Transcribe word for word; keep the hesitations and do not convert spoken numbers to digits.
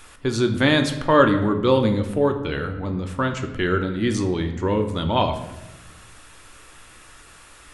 His advance party were building a fort there when the French appeared and easily drove them off.